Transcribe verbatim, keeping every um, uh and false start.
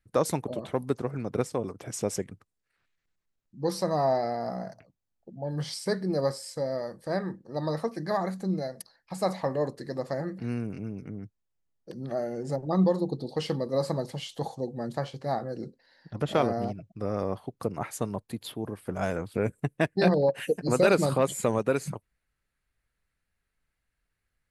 انت اصلا كنت اه. بتحب تروح المدرسة ولا بتحسها سجن؟ بص انا ما- مش سجن بس، آه، فاهم، لما دخلت الجامعة عرفت ان حاسس إني اتحررت كده، فاهم. امم امم آه، زمان برضو كنت بتخش المدرسة ما ينفعش تخرج، ما ينفعش تعمل. يا باشا على آه مين ده؟ اخوك كان احسن نطيط سور في العالم ف... إيه هو بالذات مدارس ما ينفعش. خاصة، مدارس